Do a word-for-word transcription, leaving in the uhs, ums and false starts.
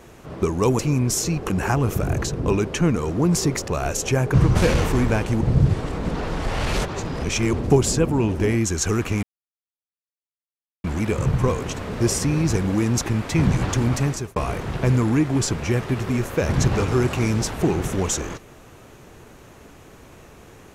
The Rowan Seep in Halifax, a Letourneau one six class jacket prepared for evacuation. For several days as Hurricane Rita approached, the seas and winds continued to intensify, and the rig was subjected to the effects of the hurricane's full forces.